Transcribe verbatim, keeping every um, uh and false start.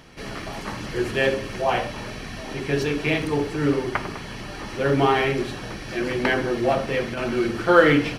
is dead. Why? Because they can't go through their minds and remember what they've done to encourage